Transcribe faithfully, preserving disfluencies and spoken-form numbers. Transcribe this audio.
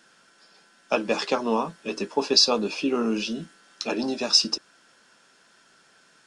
Albert Carnoy était professeur de philologie à l'université.